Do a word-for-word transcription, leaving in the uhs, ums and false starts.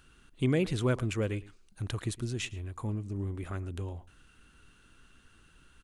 He made his weapons ready and took his position in a corner of the room behind the door.